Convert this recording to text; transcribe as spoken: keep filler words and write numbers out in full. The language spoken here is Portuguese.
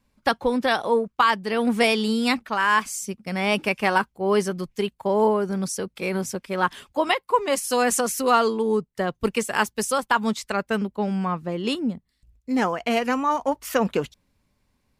contra o padrão velhinha clássica, né? Que é aquela coisa do tricô, do não sei o que, não sei o que lá. Como é que começou essa sua luta? Porque as pessoas estavam te tratando como uma velhinha? Não, era uma opção que eu